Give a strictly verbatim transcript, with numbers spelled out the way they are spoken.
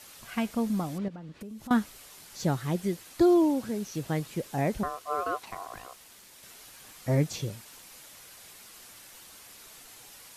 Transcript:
hai câu mẫu là bằng tiếng Hoa. 小孩子都很喜欢去儿童，而且